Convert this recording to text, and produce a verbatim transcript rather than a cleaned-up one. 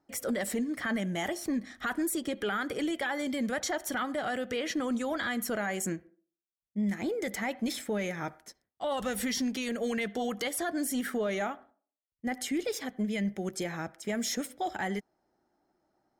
und erfinden keine Märchen. Hatten Sie geplant, illegal in den Wirtschaftsraum der Europäischen Union einzureisen? Nein, das habe ich nicht vorgehabt. Aber fischen gehen ohne Boot, das hatten Sie vor, ja? Natürlich hatten wir ein Boot gehabt. Wir haben Schiffbruch alle.